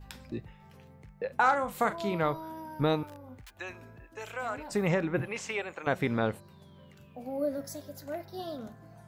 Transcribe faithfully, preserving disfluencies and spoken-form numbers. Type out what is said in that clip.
I don't fucking know. Men det, det rör sig in i helvete. Ni ser inte den här filmen. Oh, it looks like it's working.